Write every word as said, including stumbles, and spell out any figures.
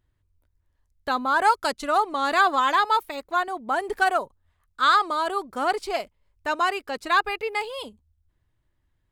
તમારો કચરો મારા વાડામાં ફેંકવાનું બંધ કરો. આ મારું ઘર છે, તમારી કચરાપેટી નહીં!